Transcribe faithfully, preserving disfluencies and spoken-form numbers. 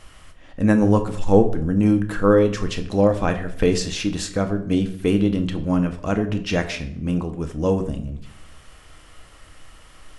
And then the look of hope and renewed courage which had glorified her face as she discovered me faded into one of utter dejection mingled with loathing.